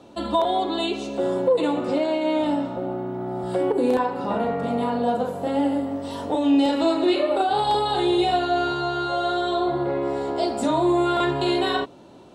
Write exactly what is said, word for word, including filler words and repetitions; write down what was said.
Gold leash, we don't care. We are caught up in our love affair. We'll never be royal.